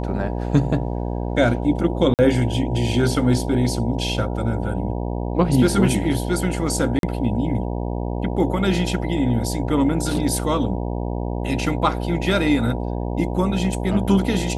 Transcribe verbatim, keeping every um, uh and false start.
né? Cara, ir pro colégio de, de gesso é uma experiência muito chata, né, velho? Horrível, especialmente, horrível. especialmente quando você é bem pequenininho. E, pô, quando a gente é pequenininho, assim, pelo menos a minha escola, tinha um parquinho de areia, né? E quando a gente ia no tudo que a gente